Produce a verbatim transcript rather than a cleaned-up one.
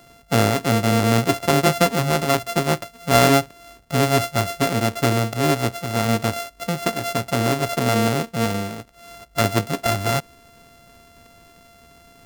Äh, einen Moment, ich komme deshalb nochmal drauf zurück, weil Jesus sagte in der Theologie sozusagen, das Tiefe ist das logische Moment, nämlich also die Erwartung.